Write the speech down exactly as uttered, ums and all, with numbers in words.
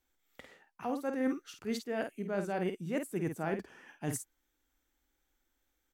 Außerdem spricht er über seine jetzige Zeit als